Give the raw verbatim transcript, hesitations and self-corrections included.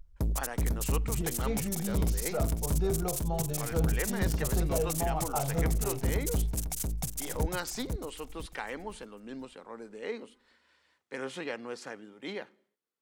para que nosotros tengamos cuidado de ellos. Pero el problema es que a veces nosotros miramos los ejemplos de ellos y aún así nosotros caemos en los mismos errores de ellos. Pero eso ya no es sabiduría.